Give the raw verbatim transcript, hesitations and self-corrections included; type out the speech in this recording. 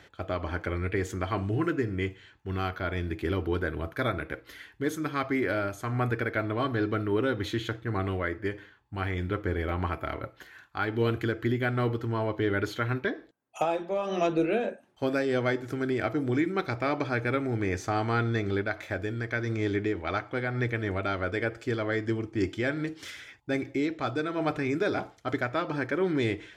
කතා බහ කරන්නට ඒ සඳහා මුහුණ දෙන්නේ මොන ආකාරයෙන්ද කියලා ඔබව දැනුවත් කරන්නට. මේ සඳහා අපි සම්බන්ධ කරගන්නවා මෙල්බන් නුවර විශේෂඥ මනෝවෛද්‍ය මහේන්ද්‍ර පෙරේරා මහතාව. ආයුබෝවන් කියලා පිළිගන්නවා ඔබතුමාව අපේ වැඩසටහනට. ආයුබෝවන් මధుර. හොඳයි වෛද්‍යතුමනි, අපි මුලින්ම කතා බහ කරමු මේ සාමාන්‍යයෙන් ලෙඩක් හැදෙන්න කලින් ඒ ලෙඩේ වළක්ව ගන්න එකනේ වඩා වැදගත් කියලා වෛද්‍ය වෘත්තිය කියන්නේ. දැන් ඒ පදනම මත ඉඳලා අපි කතා බහ කරමු මේ